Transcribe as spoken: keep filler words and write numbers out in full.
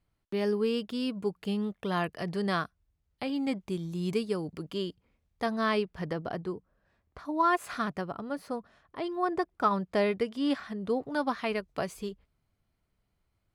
ꯔꯦꯜꯋꯦꯒꯤ booking clerk ꯑꯗꯨꯅ ꯑꯩꯅ ꯗꯤꯜꯂꯤꯗ ꯌꯧꯕꯒꯤ ꯇꯉꯥꯏꯐꯗꯕ ꯑꯗꯨ ꯊꯧꯋꯥ ꯁꯥꯗꯕ ꯑꯃꯁꯨꯡ ꯑꯩꯉꯣꯟꯗ ꯀꯥꯎꯟꯇꯔꯗꯒꯤ ꯍꯟꯗꯣꯛꯅꯕ ꯍꯥꯏꯔꯛꯄ ꯑꯁꯤ